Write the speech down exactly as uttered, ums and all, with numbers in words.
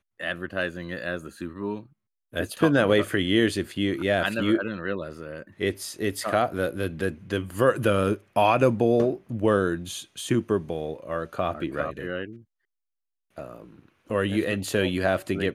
advertising it as the Super Bowl. It's been that way for years. If you, yeah, I if never, you, I didn't realize that. It's it's oh. co- the the the the ver- the audible words Super Bowl are copyrighted. Are copyrighted? Um, or you, and so you have to get